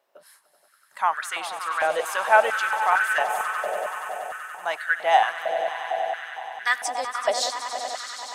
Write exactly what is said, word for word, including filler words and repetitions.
conversations around it. So how did you process, like, her death? That's a good question.